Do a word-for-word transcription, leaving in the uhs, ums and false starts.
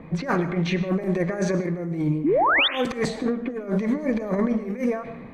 principalmente case per bambini, altre strutture al di fuori della famiglia immediata